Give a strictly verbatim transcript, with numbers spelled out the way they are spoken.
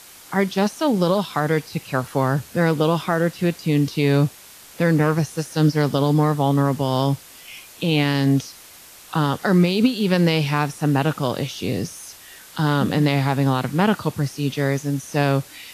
are just a little harder to care for. They're a little harder to attune to. Their nervous systems are a little more vulnerable. And, um, or maybe even they have some medical issues, um, and they're having a lot of medical procedures. And so